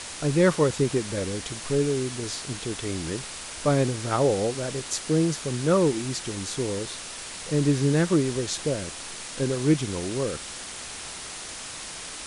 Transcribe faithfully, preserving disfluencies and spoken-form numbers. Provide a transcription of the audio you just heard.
I therefore think it better to prelude this entertainment by an avowal that it springs from no Eastern source, and is in every respect an original work.